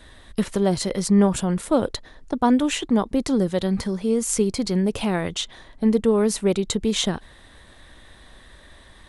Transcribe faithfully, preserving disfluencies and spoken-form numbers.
If the letter is not on foot, the bundle should not be delivered until he is seated in the carriage and the door is ready to be shut.